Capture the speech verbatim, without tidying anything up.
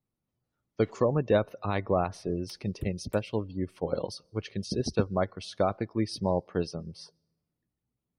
The ChromaDepth eyeglasses contain special view foils, which consist of microscopically small prisms.